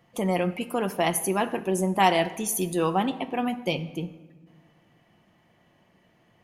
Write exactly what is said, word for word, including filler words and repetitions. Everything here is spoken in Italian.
tenere un piccolo festival per presentare artisti giovani e promettenti.